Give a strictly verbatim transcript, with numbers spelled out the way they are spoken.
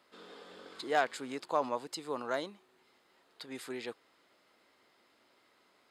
yacu yitwa Umubavu T V Online, tubifurije